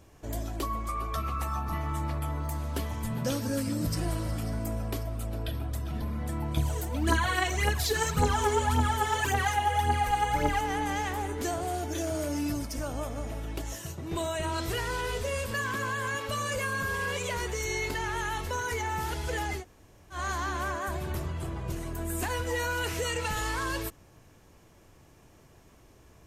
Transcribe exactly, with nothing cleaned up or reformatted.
Dobro jutro, najlepsze more. Dobro jutro, moja predivna, moja jedina, moja preljepa zemlja Hrvatska.